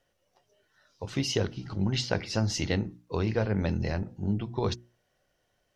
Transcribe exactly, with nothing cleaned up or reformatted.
Ofizialki komunistak izan ziren hogeigarren mendean munduko estatu nagusiak.